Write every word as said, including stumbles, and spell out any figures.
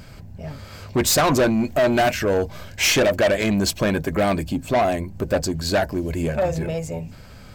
Yeah. Which sounds un- unnatural. Shit, I've got to aim this plane at the ground to keep flying, but that's exactly what he had to do. That was amazing.